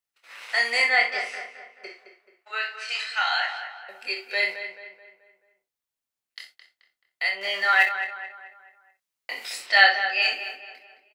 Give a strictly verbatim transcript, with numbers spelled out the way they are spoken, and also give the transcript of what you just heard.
And then I just worked hard, get burnt, and then I and start again.